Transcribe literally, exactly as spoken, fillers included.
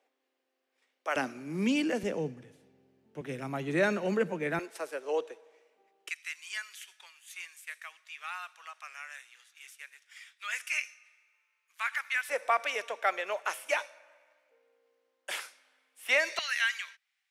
para miles de hombres, porque la mayoría eran hombres porque eran sacerdotes, que tenían su conciencia cautivada por la palabra de Dios y decían esto. No es que va a cambiarse de papa y esto cambia, no, hacía cientos de años